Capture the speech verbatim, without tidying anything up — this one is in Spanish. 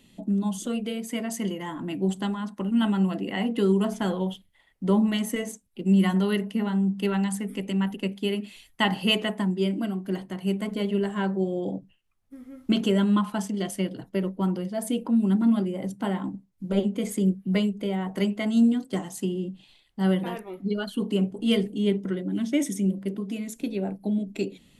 No soy de ser acelerada, me gusta más, por ejemplo, las manualidades, yo duro hasta dos, dos meses mirando a ver qué van, qué van a hacer, qué temática quieren. Tarjeta también, bueno, aunque las tarjetas ya yo las hago, Ujú. me quedan más fácil de hacerlas, pero cuando es así como unas manualidades para veinte cin- veinte a treinta niños, ya sí, la verdad, Claro. lleva su tiempo. Y el, y el problema no es ese, sino que tú tienes que llevar como que